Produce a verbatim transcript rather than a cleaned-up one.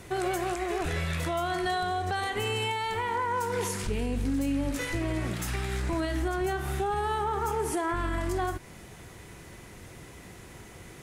For nobody else gave me a kiss. With all your